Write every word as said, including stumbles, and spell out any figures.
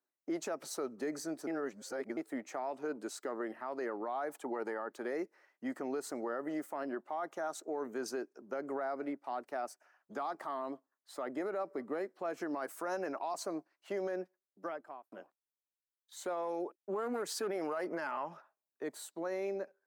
Each episode digs into the through childhood, discovering how they arrived to where they are today. You can listen wherever you find your podcasts or visit the gravity podcast dot com. So I give it up with great pleasure, my friend and awesome human, Brett Kaufman. So where we're sitting right now, explain